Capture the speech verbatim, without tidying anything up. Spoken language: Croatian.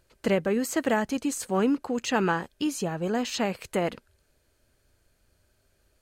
Trebaju se vratiti svojim kućama, izjavila je Schechter.